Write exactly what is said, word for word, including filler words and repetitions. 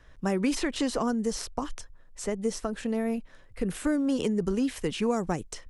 "My researches on this spot," said this functionary, "confirm me in the belief that you are right.